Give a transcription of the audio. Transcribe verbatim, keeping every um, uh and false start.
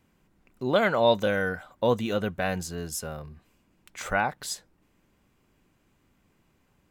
learn all their all the other bands' um tracks.